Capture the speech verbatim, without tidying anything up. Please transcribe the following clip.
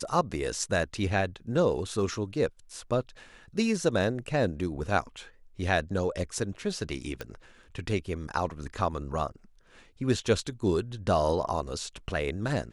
obvious that he had no social gifts, but these a man can do without. He had no eccentricity, even, to take him out of the common run. He was just a good, dull, honest, plain man.